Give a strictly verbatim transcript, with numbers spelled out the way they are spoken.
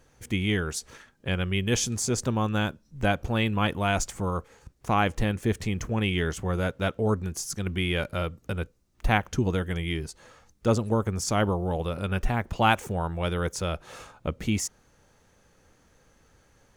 fifty years. And a munition system on that, that plane might last for five, ten, fifteen, twenty years, where that, that ordnance is going to be a, a, an attack tool they're going to use. Doesn't work in the cyber world. An attack platform, whether it's a, a P C